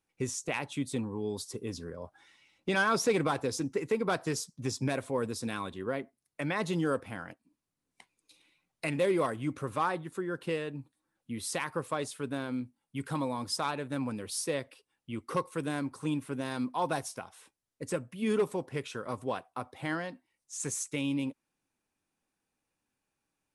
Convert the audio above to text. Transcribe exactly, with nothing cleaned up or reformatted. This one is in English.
his statutes and rules to Israel. You know, I was thinking about this and th- think about this, this metaphor, this analogy, right? Imagine you're a parent and there you are, you provide for your kid, you sacrifice for them, you come alongside of them when they're sick, you cook for them, clean for them, all that stuff. It's a beautiful picture of what? A parent sustaining